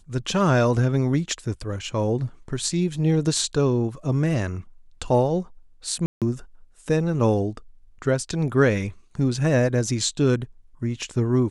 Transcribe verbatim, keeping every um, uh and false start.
The child, having reached the threshold, perceived near the stove a man, tall, smooth, thin and old, dressed in gray, whose head, as he stood, reached the roof.